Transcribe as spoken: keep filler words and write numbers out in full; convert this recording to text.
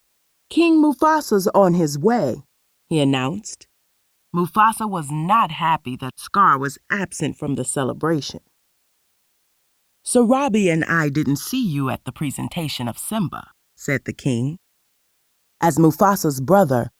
"King Mufasa's on his way," he announced. Mufasa was not happy that Scar was absent from the celebration. "Sarabi and I didn't see you at the presentation of Simba," said the king. As Mufasa's brother,